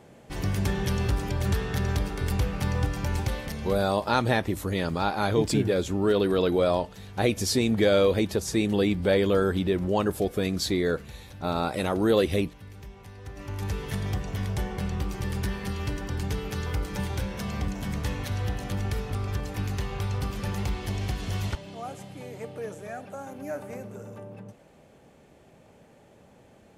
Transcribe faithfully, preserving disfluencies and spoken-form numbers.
Well, I'm happy for him. I, I hope he does really, really well. I hate to see him go. Hate to see him leave Baylor. He did wonderful things here, uh, and I really hate. Eu acho que representa a minha vida.